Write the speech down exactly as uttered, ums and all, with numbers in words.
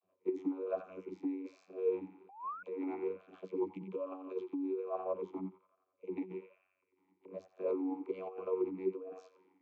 Es una de las dieciséis eh, integrantes que se multiplicaron de estudio de Van Morrison en, en este álbum que llamo Lovely Day Duets.